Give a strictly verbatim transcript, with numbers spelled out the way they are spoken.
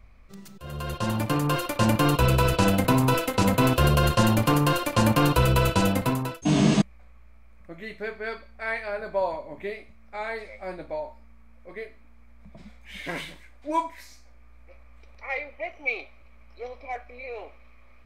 Okay, put, put eye on the ball, okay? Eye on the ball, okay? Whoops! Ah, you hit me! You'll talk to you.